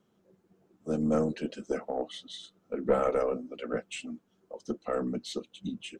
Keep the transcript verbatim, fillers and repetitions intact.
They mounted their horses and rode out in the direction of the pyramids of Egypt.